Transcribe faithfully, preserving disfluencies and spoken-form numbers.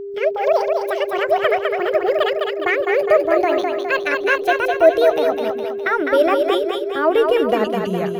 ᱵᱟᱝ ᱵᱟᱝ ᱫᱚ ᱵᱚᱱᱫᱚᱭ ᱢᱮ ᱟᱨ ᱟᱯᱱᱟᱨ ᱪᱮᱛᱟᱱ ᱯᱟᱹᱛᱭᱟᱹᱣ ᱮᱦᱚᱵ ᱢᱮ। ᱟᱢ ᱵᱮᱞᱟᱛᱮ ᱟᱹᱣᱲᱤ ᱜᱮᱢ ᱫᱟᱜ ᱤᱫᱤᱭᱟ।